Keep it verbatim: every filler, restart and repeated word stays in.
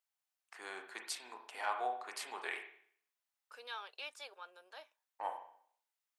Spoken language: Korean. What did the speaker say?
그, 그 친구, 걔하고 그 친구들이. 그냥 일찍 왔는데? 어.